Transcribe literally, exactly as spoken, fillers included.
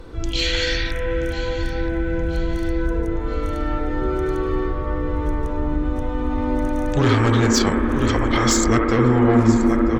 Bruder, haben wir den jetzt ver... Bruder, verpasst? Sagt er irgendwo, warum... Sagt er...